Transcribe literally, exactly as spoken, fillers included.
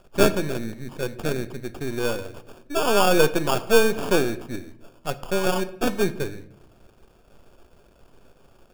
Gentlemen, he said, turning to the two lawyers, now I let in my whole soul to you. I pour out everything.